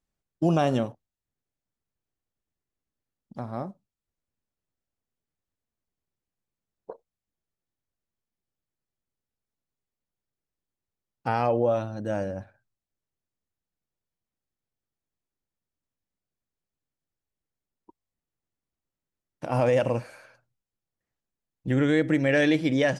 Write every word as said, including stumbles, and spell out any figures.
Un año. Ajá. Agua, ya, ya. A ver, yo creo que primero elegiría